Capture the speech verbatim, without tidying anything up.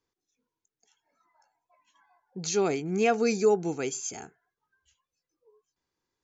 джой не выебывайся